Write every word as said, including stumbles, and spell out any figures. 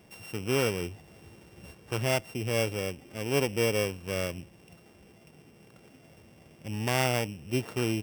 severely. Perhaps he has a, a little bit of um, a mild decrease